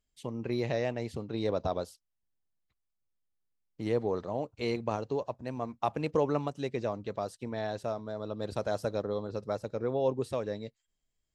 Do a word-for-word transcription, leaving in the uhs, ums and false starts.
सुन रही है या नहीं सुन रही है बता बस। ये बोल रहा हूँ एक बार तो अपने मम, अपनी प्रॉब्लम मत लेके जाओ उनके पास कि मैं ऐसा मैं मतलब मेरे साथ ऐसा कर रहे हो मेरे साथ वैसा कर रहे हो, वो और गुस्सा हो जाएंगे।